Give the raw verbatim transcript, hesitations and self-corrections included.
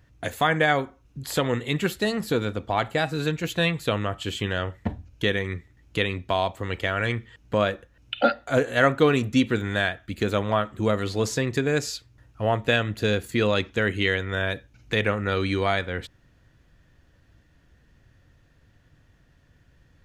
I find out someone interesting so that the podcast is interesting. So I'm not just, you know, getting getting Bob from accounting. But I, I don't go any deeper than that because I want whoever's listening to this, I want them to feel like they're here and that they don't know you either.